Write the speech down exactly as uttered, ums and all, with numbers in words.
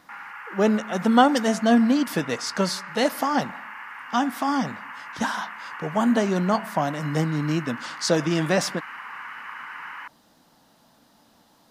When at the moment there's no need for this because they're fine. I'm fine. Yeah, but one day you're not fine and then you need them. So the investment